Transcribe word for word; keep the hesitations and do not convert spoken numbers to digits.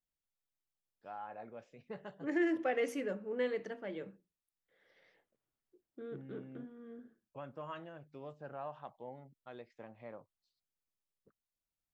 Car, algo así. Parecido, una letra falló. Mm, mm, Mm, mm. ¿Cuántos años estuvo cerrado Japón al extranjero?